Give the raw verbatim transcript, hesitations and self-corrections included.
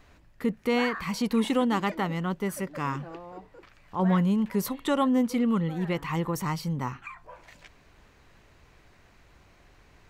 그때 다시 도시로 나갔다면 어땠을까? 어머니는 그 속절없는 질문을 입에 달고 사신다.